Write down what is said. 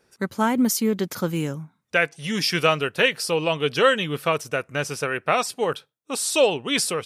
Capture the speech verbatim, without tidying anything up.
replied Monsieur de Treville, that you should undertake so long a journey without that necessary passport, a sole resource